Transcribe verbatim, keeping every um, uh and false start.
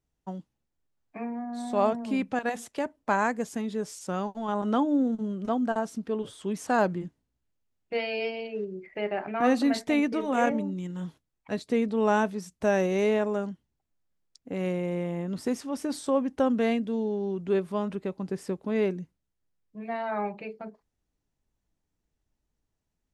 Só que Hum, parece que é paga essa injeção, ela não, não dá assim pelo SUS, sabe? sei, será? Aí a Nossa, gente mas tem tem ido que lá, ver. menina. A gente tem ido lá visitar ela. É, não sei se você soube também do, do Evandro que aconteceu com ele. Não, o que que